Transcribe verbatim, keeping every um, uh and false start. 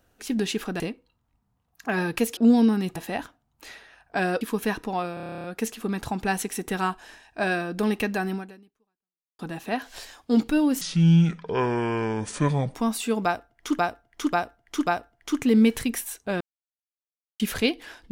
de chiffre d'affaires, euh, qu'est-ce qui, où on en est à faire, euh, qu'il faut faire pour, euh, qu'est-ce qu'il faut mettre en place, et cetera. Euh, dans les quatre derniers mois de l'année pour chiffre d'affaires. On peut aussi euh, faire un point sur bah, tout, bah, tout, bah, tout, bah, toutes les métriques euh, chiffrées.